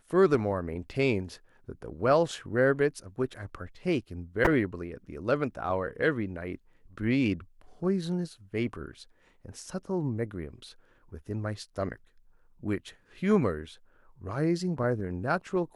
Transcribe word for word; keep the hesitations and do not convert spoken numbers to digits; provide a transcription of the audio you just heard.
furthermore maintains that the Welsh rarebits of which I partake invariably at the eleventh hour every night breed poisonous vapors and subtle megrims within my stomach, which humours, rising by their natural